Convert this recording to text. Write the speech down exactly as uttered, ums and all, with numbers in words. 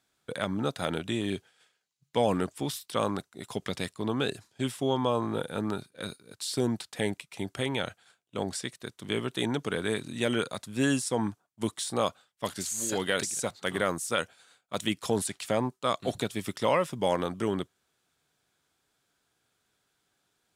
ämnet här nu, det är ju barnuppfostran kopplat till ekonomi. Hur får man en, ett sunt tänk kring pengar långsiktigt? Och vi har varit inne på det. Det gäller att vi som vuxna faktiskt sätta vågar gränser. sätta gränser. Att vi är konsekventa mm. och att vi förklarar för barnen beroende